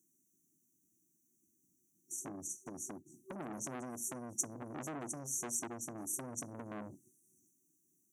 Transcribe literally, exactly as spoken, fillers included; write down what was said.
是是是，那你们现在需要加班，就是你在实习的时候你需要加班吗？